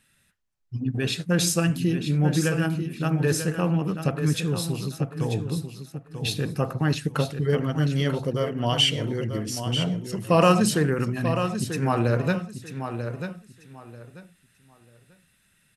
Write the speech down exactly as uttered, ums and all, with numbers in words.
Beşiktaş sanki Immobile'den falan destek almadı. Takım içi usulsüzlük da oldu. İşte takıma hiçbir katkı vermeden niye bu kadar maaş alıyor gibisinden. Farazi söylüyorum yani ihtimallerde. ihtimallerde.